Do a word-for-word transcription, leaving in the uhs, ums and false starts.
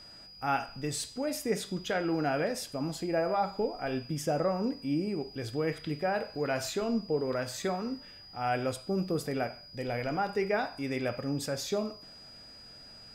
Uh, después de escucharlo una vez, vamos a ir abajo al pizarrón y les voy a explicar oración por oración uh, los puntos de la, de la gramática y de la pronunciación.